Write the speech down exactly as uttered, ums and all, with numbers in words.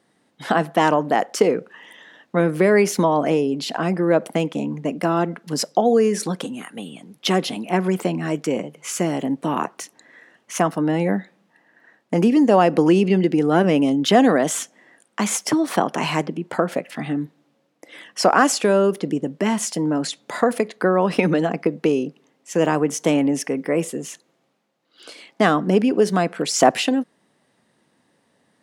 I've battled that too. From a very small age, I grew up thinking that God was always looking at me and judging everything I did, said, and thought. Sound familiar? And even though I believed him to be loving and generous, I still felt I had to be perfect for him. So I strove to be the best and most perfect girl human I could be so that I would stay in his good graces. Now, maybe it was my perception of